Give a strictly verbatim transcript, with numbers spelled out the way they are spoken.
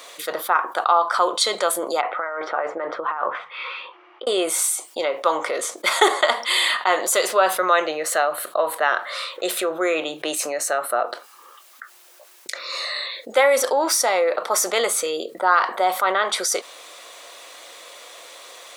for the fact that our culture doesn't yet prioritise mental health is, you know, bonkers. um, so it's worth reminding yourself of that if you're really beating yourself up. There is also a possibility that their financial situation